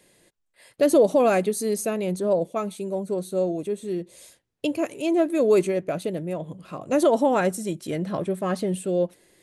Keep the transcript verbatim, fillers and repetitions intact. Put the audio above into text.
但是我后来就是三年之后，我换新工作的时候，我就是应该 interview 我也觉得表现的没有很好，但是我后来自己检讨就发现说，